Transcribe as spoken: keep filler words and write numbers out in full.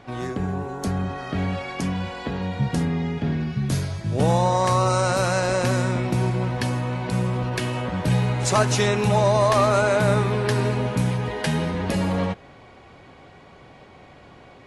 you. Warm, touching warm.